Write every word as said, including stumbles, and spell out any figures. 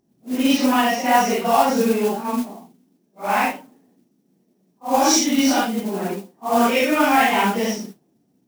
We need to understand that God is where we will come from. Right? I want you to do something for me. I want everyone right now, just